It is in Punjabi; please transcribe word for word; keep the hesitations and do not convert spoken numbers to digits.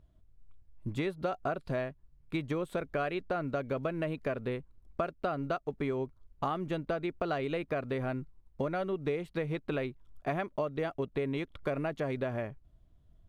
ਜਿਸ ਦਾ ਅਰਥ ਹੈ ਕਿ ਜੋ ਸਰਕਾਰੀ ਧਨ ਦਾ ਗਬਨ ਨਹੀਂ ਕਰਦੇ, ਪਰ ਧਨ ਦਾ ਉਪਯੋਗ ਆਮ ਜਨਤਾ ਦੀ ਭਲਾਈ ਲਈ ਕਰਦੇ ਹਨ, ਉਨ੍ਹਾਂ ਨੂੰ ਦੇਸ਼ ਦੇ ਹਿੱਤ ਲਈ ਅਹਿਮ ਅਹੁਦਿਆਂ ਉੱਤੇ ਨਿਯੁਕਤ ਕਰਨਾ ਚਾਹੀਦਾ ਹੈ।